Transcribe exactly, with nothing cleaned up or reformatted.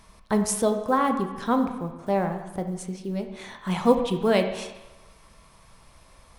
I'm so glad you've come before Clara, said Missus Hewitt. I hoped you would.